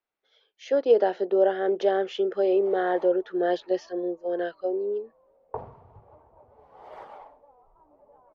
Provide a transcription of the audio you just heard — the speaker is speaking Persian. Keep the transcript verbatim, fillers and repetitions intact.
شد یه دفعه دور هم جمع شیم پای این مردا رو تو مجلسمون وا نکنیم؟